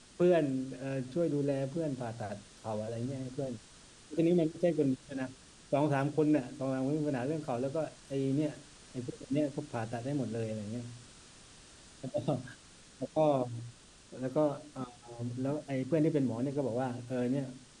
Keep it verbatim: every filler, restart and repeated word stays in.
เพื่อนเอ่อช่วยดูแลเพื่อนผ่าตัดเข่าอะไรเงี้ยให้เพื่อนทีนี้มันไม่ใช่คนเดียวนะสองสามคนเนี่ยสองสามคนมีปัญหาเรื่องเข่าแล้วก็ไอ้เนี่ยไอ้พวกเนี้ยก็ผ่าตัดได้หมดเลยอะไรเงี้ยแล้วก็แล้วก็แล้วก็เอ่อแล้วไอ้เพื่อนที่เป็นหมอเนี่ยก็บอกว่าเออเนี่ย